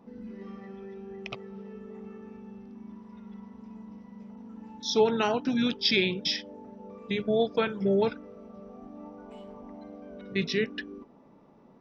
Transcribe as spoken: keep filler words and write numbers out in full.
So now to view change, remove one more digit